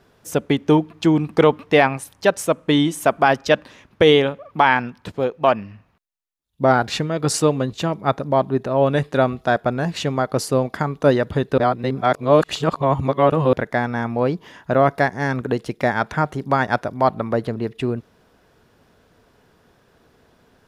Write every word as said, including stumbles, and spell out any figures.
สปีตุกจูนกรบเตียงจัดสปีสบายจัดเปลบานเถื่อบอนบาทชิมากระทรวงบรรจบอัตบอดวิดีโอในตรมแต่ปนักชิมากระทรวงคำเตยเพยตัวในอักงดยกงอมกรโหประการนามวยรอการอ่านกระดิจิกาอัฐาธิบายอัตบอดดำใบจำเรียบจูน